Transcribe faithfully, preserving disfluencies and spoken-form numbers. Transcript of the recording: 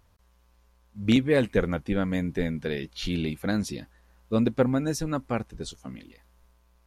Vive alternativamente entre Chile y Francia, donde permanece una parte de su familia.